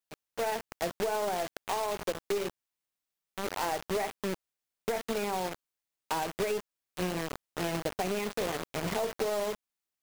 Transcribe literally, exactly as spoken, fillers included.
as well as all the big uh, direct, direct mail uh, greats in, in the financial and, and health world.